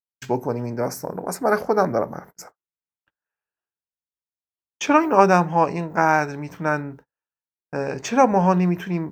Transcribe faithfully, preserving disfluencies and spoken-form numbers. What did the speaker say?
بکنیم این داستان رو. مثلا من خودم دارم حرف میزنم. چرا این آدم ها اینقدر میتونن، چرا ماها نمیتونیم